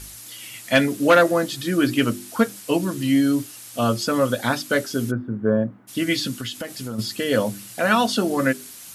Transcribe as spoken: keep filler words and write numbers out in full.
And what I wanted to do is give a quick overview of some of the aspects of this event, give you some perspective on scale, and I also wanted